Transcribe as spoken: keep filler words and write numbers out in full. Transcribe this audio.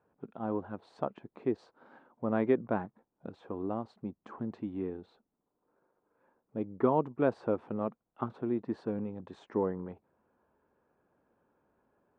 but I will have such a kiss when I get back as shall last me twenty years. May God bless her for not utterly disowning and destroying me.